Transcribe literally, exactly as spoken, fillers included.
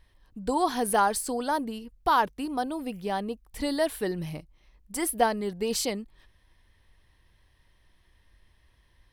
ਦੋ ਹਜ਼ਾਰ ਸੋਲਾਂ ਦੀ ਭਾਰਤੀ ਮਨੋਵਿਗਿਆਨਕ ਥ੍ਰਿਲਰ ਫ਼ਿਲਮ ਹੈ, ਜਿਸ ਦਾ ਨਿਰਦੇਸ਼ਨ